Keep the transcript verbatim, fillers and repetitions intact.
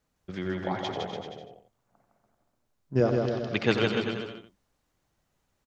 It would be rewatchable. Yeah. yeah. Because.